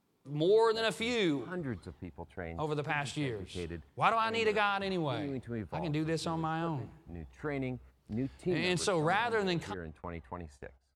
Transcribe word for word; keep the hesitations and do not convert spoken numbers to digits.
More than a few. Hundreds of people trained over the past years. Why do I need a God anyway? I can do this on my own. New training, new team. And so rather than here in twenty twenty-six.